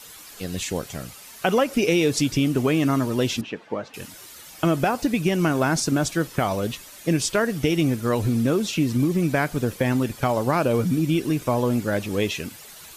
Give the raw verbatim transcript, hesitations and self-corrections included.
in the short term. I'd like the A O C team to weigh in on a relationship question. I'm about to begin my last semester of college and have started dating a girl who knows she is moving back with her family to Colorado immediately following graduation.